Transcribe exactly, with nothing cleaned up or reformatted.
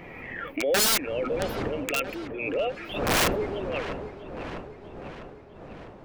মই নৰ্দমা শোধন প্লাণ্টটোৰ গোন্ধ সহ্য কৰিব নোৱাৰো।